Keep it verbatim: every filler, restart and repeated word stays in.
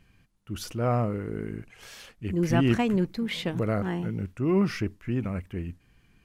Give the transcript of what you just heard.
tout cela euh, et nous puis, apprennent, nous touche. Voilà, ouais. nous touche. Et puis, dans l'actualité